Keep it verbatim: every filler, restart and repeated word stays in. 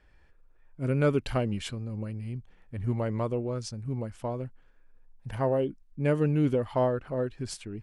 At another time you shall know my name, and who my mother was, and who my father, and how I never knew their hard, hard history,